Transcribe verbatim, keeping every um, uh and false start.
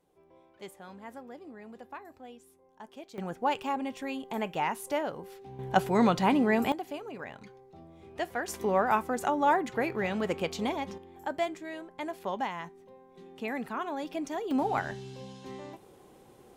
This home has a living room with a fireplace, a kitchen with white cabinetry and a gas stove, a formal dining room and a family room. The first floor offers a large great room with a kitchenette, a bedroom, and a full bath. Karen Connolly can tell you more.